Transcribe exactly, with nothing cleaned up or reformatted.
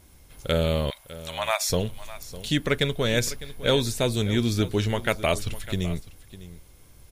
uh, uma nação que, para quem não conhece, é os Estados Unidos depois de uma catástrofe que, nem,